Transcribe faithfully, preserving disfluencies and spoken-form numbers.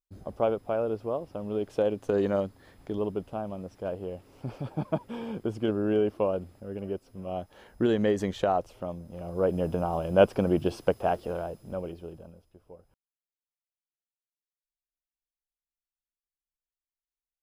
a private pilot as well, so I'm really excited to, you know, get a little bit of time on this guy here. This is going to be really fun. We're going to get some uh, really amazing shots from, you know, right near Denali, and that's going to be just spectacular. I, nobody's really done this before.